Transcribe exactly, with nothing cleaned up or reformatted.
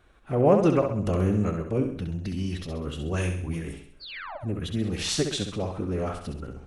I wandered up and down and about Dundee till I was leg weary, and it was nearly six o'clock in the afternoon.